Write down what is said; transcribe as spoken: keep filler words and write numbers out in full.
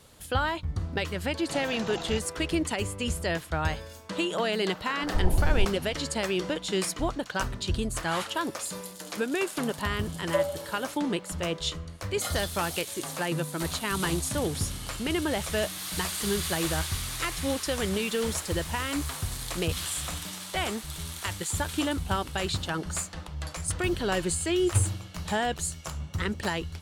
Fly, make the Vegetarian Butcher's quick and tasty stir fry. Heat oil in a pan and throw in the Vegetarian Butcher's What the Cluck chicken-style chunks. Remove from the pan and add the colourful mixed veg. This stir fry gets its flavour from a chow mein sauce. Minimal effort, maximum flavour. Add water and noodles to the pan, mix. Then add the succulent plant-based chunks. Sprinkle over seeds, herbs and plate.